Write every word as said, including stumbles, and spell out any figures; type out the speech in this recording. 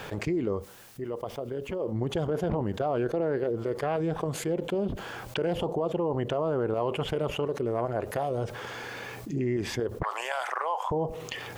tranquilo. Y lo pasaba, de hecho, muchas veces vomitaba. Yo creo que de cada diez conciertos, tres o cuatro vomitaba de verdad. Otros era solo que le daban arcadas y se ponía rojo.